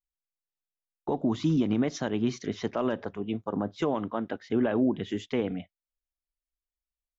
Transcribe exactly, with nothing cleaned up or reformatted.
Kogu siiani metsaregistrisse talletatud informatsioon kantakse üle uude süsteemi.